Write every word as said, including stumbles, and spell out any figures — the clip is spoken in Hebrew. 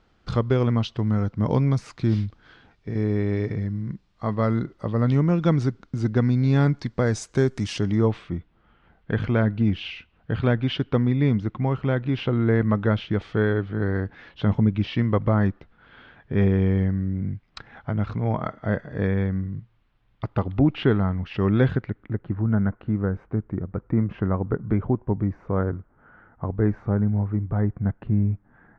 מתחבר למה שאת אומרת, מאוד מסכים. אבל, אבל אני אומר גם, זה, זה גם עניין טיפה אסתטי של יופי. איך להגיש. איך להגיש את המילים. זה כמו איך להגיש על מגש יפה שאנחנו מגישים בבית. אנחנו, התרבות שלנו שהולכת לכיוון הנקי והאסתטי, הבתים של הרבה, בייחוד פה בישראל, הרבה ישראלים אוהבים בית נקי,